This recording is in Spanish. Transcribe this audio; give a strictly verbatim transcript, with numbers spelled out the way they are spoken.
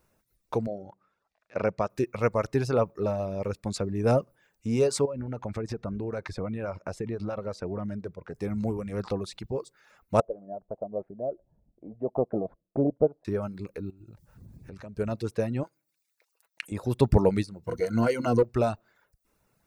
como repartir, repartirse la, la responsabilidad, y eso en una conferencia tan dura que se van a ir a, a series largas seguramente porque tienen muy buen nivel todos los equipos, va a terminar sacando al final. Y yo creo que los Clippers se llevan el, el, el campeonato este año, y justo por lo mismo, porque no hay una dupla